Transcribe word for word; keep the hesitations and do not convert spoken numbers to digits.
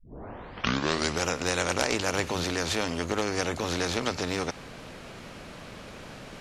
de la verdad y la reconciliación. Yo creo que reconciliación ha tenido que